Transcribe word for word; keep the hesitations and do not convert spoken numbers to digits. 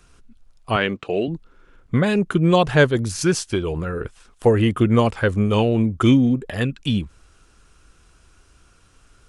I am told, man could not have existed on earth, for he could not have known good and evil.